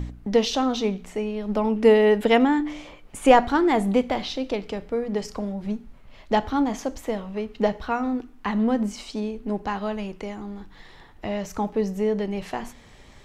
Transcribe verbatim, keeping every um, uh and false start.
de changer le tir. Donc, de vraiment, c'est apprendre à se détacher quelque peu de ce qu'on vit, d'apprendre à s'observer, puis d'apprendre à modifier nos paroles internes, euh, ce qu'on peut se dire de néfaste.